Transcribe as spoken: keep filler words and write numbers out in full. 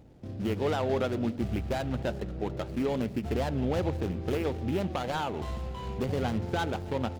Llegó la hora de multiplicar nuestras exportaciones y crear nuevos empleos bien pagados, desde lanzar las zonas